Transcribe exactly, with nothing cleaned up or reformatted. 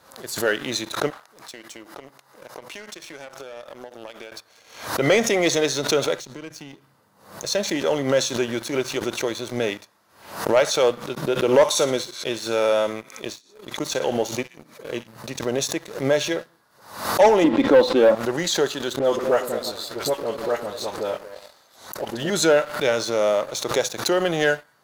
it's very easy to com to, to com uh, compute if you have the, a model like that. The main thing is, and this is in terms of accessibility, essentially it only measures the utility of the choices made, right? So the, the, the log sum is, is, um, is, you could say, almost de a deterministic measure, only because the, the researcher does know the preferences, does not know the preferences of the, of the user. There's a, a stochastic term in here,